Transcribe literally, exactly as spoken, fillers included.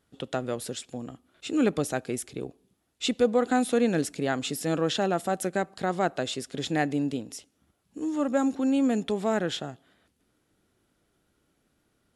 tot aveau să-și spună. Și nu le păsa că îi scriu. Și pe Borcan Sorin îl scriam și se înroșea la față ca cravata și scrâșnea din dinți. Nu vorbeam cu nimeni, tovarășa.